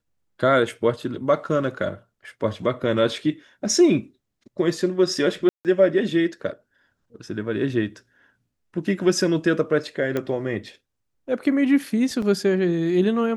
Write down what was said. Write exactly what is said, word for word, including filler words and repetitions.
Cara, esporte bacana, cara. Esporte bacana. Eu acho que, assim, conhecendo você, eu acho que você levaria jeito, cara. Você levaria jeito. Por que que você não tenta praticar ele atualmente? É porque é meio difícil você. Ele não é